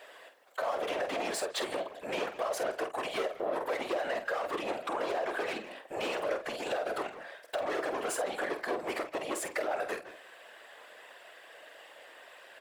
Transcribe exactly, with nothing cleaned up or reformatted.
காவிரி நதிநீர் சர்ச்சையும் நீர் பாசனத்திற்குரிய ஓர் வழியான காவிரியின் துணையாறுகளில் நீர்வரத்து இல்லாததும் தமிழக விவசாயிகளுக்கு மிகப்பெரிய சிக்கலானது.